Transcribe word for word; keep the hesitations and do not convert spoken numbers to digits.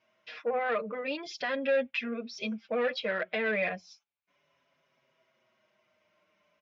for Green Standard troops in frontier areas.